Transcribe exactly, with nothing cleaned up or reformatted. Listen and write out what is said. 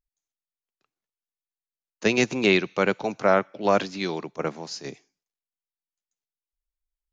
Tenha dinheiro para comprar colares de ouro para você.